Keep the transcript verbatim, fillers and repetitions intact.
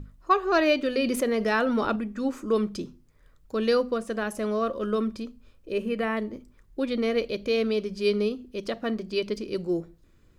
horhorejo leydi Sénégal mo Abdou Diouf lomti ko Léopold Sédar Senghor o lomti e hitande ujunere e temede jeenayyi e capanɗe jeetati e goho